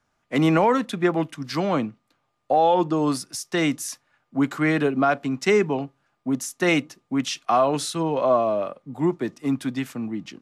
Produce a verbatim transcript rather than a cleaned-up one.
And in order to be able to join all those states, we created a mapping table with states which are also uh, grouped into different regions.